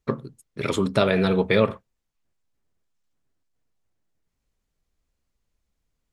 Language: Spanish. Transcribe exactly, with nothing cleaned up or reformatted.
resultaba en algo peor.